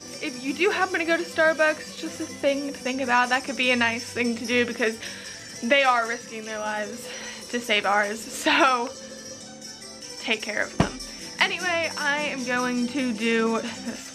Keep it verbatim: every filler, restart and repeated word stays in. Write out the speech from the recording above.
If you do happen to go to Starbucks, just a thing to think about. That could be a nice thing to do because they are risking their lives to save ours. So take care of them. Anyway, I am going to do this